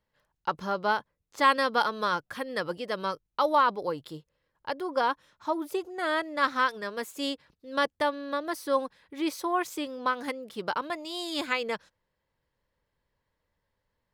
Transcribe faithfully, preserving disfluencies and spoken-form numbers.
ꯑꯐꯕ ꯆꯥꯅꯕ ꯑꯃ ꯈꯟꯅꯕꯒꯤꯗꯃꯛ ꯑꯋꯥꯕ ꯑꯣꯏꯈꯤ, ꯑꯗꯨꯒ ꯍꯧꯖꯤꯛꯅ ꯅꯍꯥꯛꯅ ꯃꯁꯤ ꯃꯇꯝ ꯑꯃꯁꯨꯡ ꯔꯤꯁꯣꯔꯁꯁꯤꯡ ꯃꯥꯡꯍꯟꯈꯤꯕ ꯑꯃꯅꯤ ꯍꯥꯏꯅ